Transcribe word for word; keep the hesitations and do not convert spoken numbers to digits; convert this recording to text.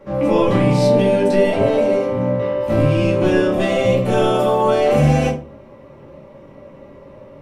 For each new day, He will make a way.